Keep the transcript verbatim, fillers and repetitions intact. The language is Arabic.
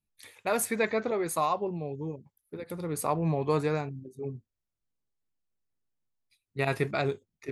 لا بس في دكاترة بيصعبوا الموضوع، في دكاترة بيصعبوا الموضوع زيادة عن اللزوم. يعني تبقى